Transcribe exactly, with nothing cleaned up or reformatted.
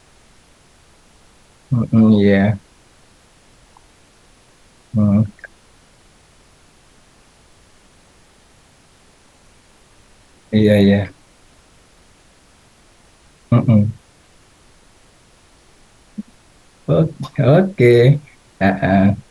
Mm, iya. Mm, iya, iya. Mm-mm. Oke. Oke. Ah, ah.